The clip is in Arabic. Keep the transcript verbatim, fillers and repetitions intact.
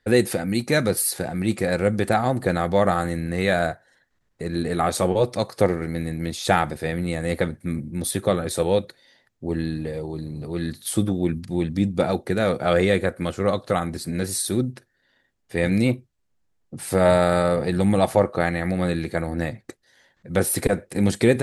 بدأت في أمريكا، بس في أمريكا الراب بتاعهم كان عبارة عن إن هي ال- العصابات أكتر من من الشعب، فاهمني؟ يعني هي كانت م- موسيقى العصابات وال وال والسود وال- والبيت بقى وكده، أو هي كانت مشهورة أكتر عند الناس السود، فاهمني؟ فاللي هم الأفارقة يعني عموما اللي كانوا هناك. بس كانت مشكلتها